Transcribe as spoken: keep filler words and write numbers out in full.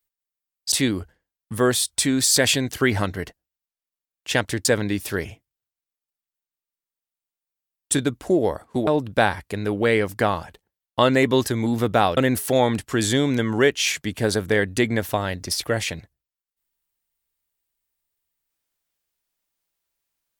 two, verse two, session three hundred. Chapter seventy-three. To the poor who held back in the way of God, unable to move about, uninformed, presume them rich because of their dignified discretion.